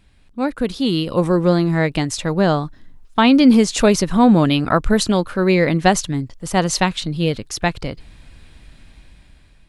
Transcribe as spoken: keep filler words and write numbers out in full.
Nor could he, overruling her against her will, find in his choice of homeowning or personal career investment the satisfaction he had expected.